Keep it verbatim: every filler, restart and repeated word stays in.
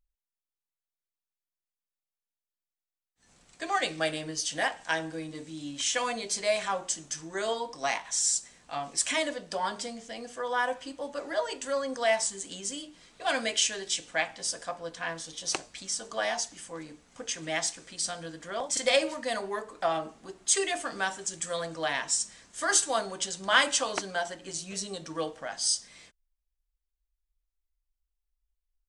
Good morning, my name is Jeanette. I'm going to be showing you today how to drill glass. Um, it's kind of a daunting thing for a lot of people, but really drilling glass is easy. You want to make sure that you practice a couple of times with just a piece of glass before you put your masterpiece under the drill. Today we're going to work um, with two different methods of drilling glass. First one, which is my chosen method, is using a drill press.